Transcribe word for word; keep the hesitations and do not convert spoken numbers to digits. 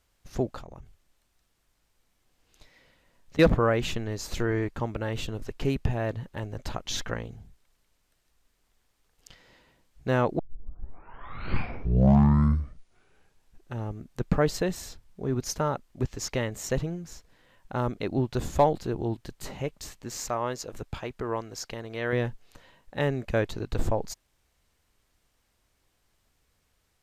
full colour. The operation is through a combination of the keypad and the touch screen. Now, um, the process, we would start with the scan settings. Um, it will default, it will detect the size of the paper on the scanning area and go to the default.